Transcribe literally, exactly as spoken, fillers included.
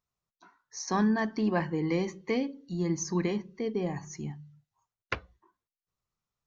Son nativas del este y el sureste de Asia.